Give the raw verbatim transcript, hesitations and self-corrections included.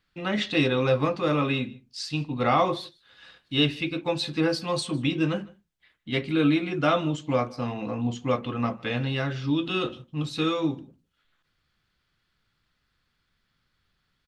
na esteira. Eu levanto ela ali cinco graus e aí fica como se tivesse numa subida, né? E aquilo ali lhe dá musculação, a musculatura na perna e ajuda no seu.